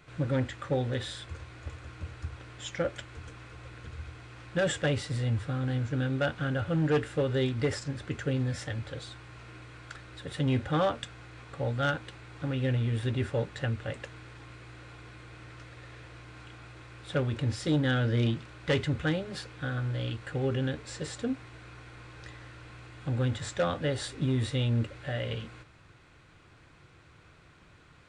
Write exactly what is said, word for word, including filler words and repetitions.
we're going to call this strut. No spaces in file names, remember, and one hundred for the distance between the centers. So it's a new part, call that, and we're going to use the default template. So we can see now the datum planes and the coordinate system. I'm going to start this using a